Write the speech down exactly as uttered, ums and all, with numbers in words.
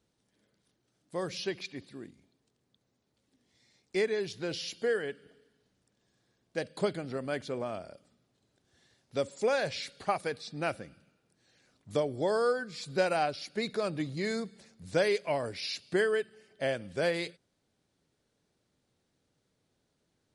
Verse sixty-three. It is the Spirit that quickens or makes alive. The flesh profits nothing. The words that I speak unto you, they are spirit and they